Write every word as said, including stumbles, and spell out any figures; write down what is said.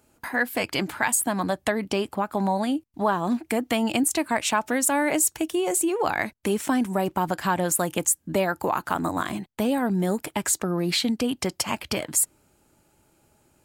perfect impress them on the third date guacamole? Well, good thing Instacart shoppers are as picky as you are. They find ripe avocados like it's their guac on the line. They are milk expiration date detectives.